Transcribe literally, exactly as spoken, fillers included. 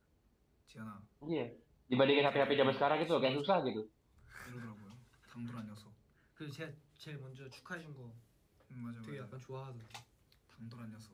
지현아. iya. Dibandingin H P-H P zaman sekarang gitu kayak susah gitu. 이러더라고요. 당돌한 녀석. 그래서 제가 제일 먼저 축하해준 거 음, 맞아, 되게 맞아. 약간 좋아하더라고. 당돌한 녀석.